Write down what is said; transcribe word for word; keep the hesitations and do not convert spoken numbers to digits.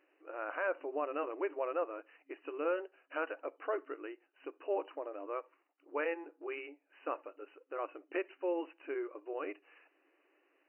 uh, have for one another, with one another, is to learn how to appropriately support one another when we suffer. There's, there are some pitfalls to avoid.